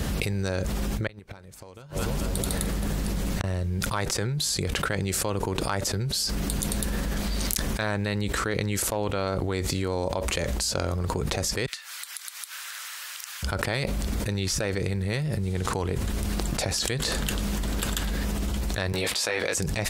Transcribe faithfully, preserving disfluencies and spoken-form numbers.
in the menu planet folder, and items, you have to create a new folder called items, and then you create a new folder with your object. So I'm going to call it testvid. Okay, and you save it in here, and you're going to call it testvid, and you have to save it as an F